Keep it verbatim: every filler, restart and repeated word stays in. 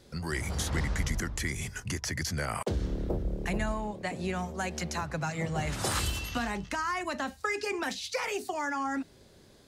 And Rings, rated P G thirteen. Get tickets now. I know that you don't like to talk about your life, but a guy with a freaking machete for an arm